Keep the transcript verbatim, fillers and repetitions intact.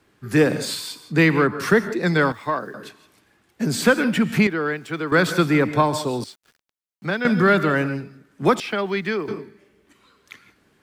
this, they were pricked in their heart and said unto Peter and to the rest of the apostles, Men and brethren, what shall we do?